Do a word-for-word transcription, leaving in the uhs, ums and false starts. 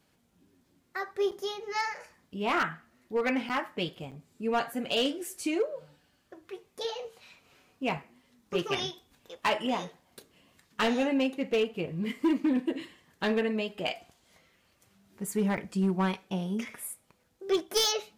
A bacon? Yeah, we're going to have bacon. You want some eggs too? Bacon? Yeah, bacon. bacon. I, yeah, I'm going to make the bacon. I'm going to make it. But sweetheart, do you want eggs? Bacon.